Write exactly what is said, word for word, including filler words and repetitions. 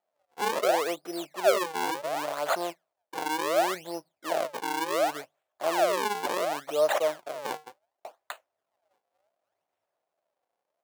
okirikiri n'azụ ibu na ire anụ dị ọsọ.